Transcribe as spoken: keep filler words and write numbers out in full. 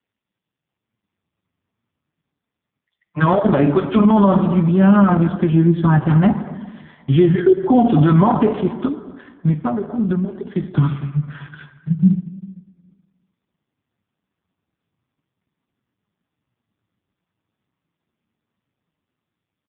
Non, bah écoute, tout le monde en dit du bien de ce que j'ai vu sur Internet. J'ai vu le conte de Monte Cristo, mais pas le conte de Monte Cristo.